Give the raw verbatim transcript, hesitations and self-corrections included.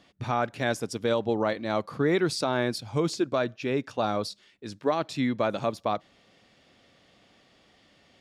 podcast that's available right now, Creator Science, hosted by Jay Clouse, is brought to you by the HubSpot